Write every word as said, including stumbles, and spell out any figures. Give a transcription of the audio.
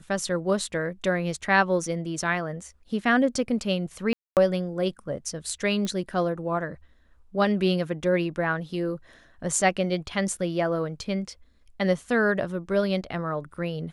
Professor Worcester during his travels in these islands, he found it to contain three boiling lakelets of strangely colored water, one being of a dirty brown hue, a second intensely yellow in tint, and the third of a brilliant emerald green.